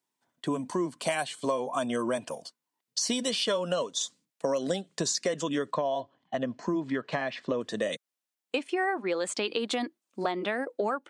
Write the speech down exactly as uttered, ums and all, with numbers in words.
to improve cash flow on your rentals. See the show notes for a link to schedule your call and improve your cash flow today. If you're a real estate agent, lender, or